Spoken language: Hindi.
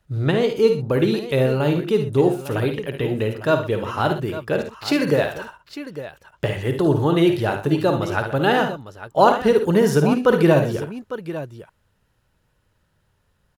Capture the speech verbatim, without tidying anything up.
मैं एक बड़ी एयरलाइन के दो फ्लाइट अटेंडेंट का व्यवहार देखकर चिढ़ गया था। पहले तो उन्होंने एक यात्री का मजाक बनाया और फिर उन्हें जमीन पर गिरा दिया।